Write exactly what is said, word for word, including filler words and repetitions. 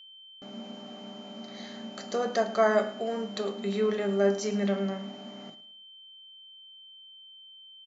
Кто такая унту Юлия Владимировна?